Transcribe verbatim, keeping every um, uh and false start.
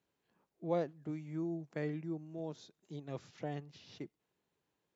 what do you value most in a friendship